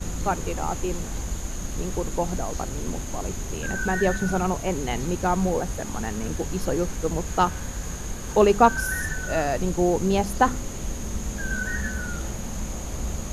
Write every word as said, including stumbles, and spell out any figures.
kandidaatin niin kuin kohdalta niin mut valittiin. Et mä en tiedä, onko mä sanonut ennen, mikä on mulle semmonen niin kuin iso juttu, mutta oli kaksi äh, niin kuin miestä,